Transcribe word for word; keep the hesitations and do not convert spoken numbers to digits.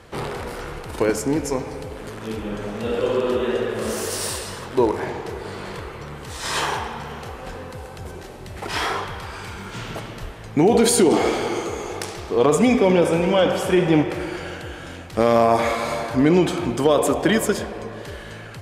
Поясниця. Добре. Ну вот и все. Разминка у меня занимает в среднем э, минут двадцать-тридцать.